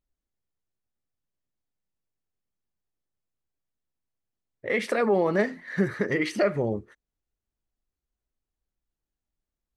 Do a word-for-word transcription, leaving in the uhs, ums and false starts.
Extra é bom, né? Extra é bom.